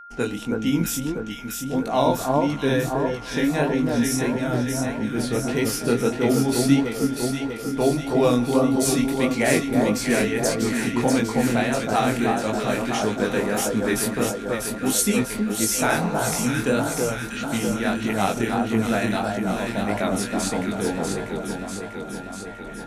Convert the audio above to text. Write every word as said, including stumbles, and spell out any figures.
Dienst und auch, liebe Sängerinnen und Sänger, liebes Orchester der Dommusik, Domchor und Dommusik begleiten uns ja jetzt durch die kommenden Feiertage und auch heute schon bei der ersten Vesper. Musik, Gesang, Lieder spielen ja gerade rund um Weihnachten auch eine ganz besondere Rolle.